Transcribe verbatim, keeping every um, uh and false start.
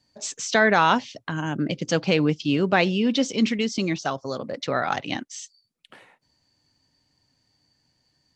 Let's start off, um, if it's okay with you, by you just introducing yourself a little bit to our audience.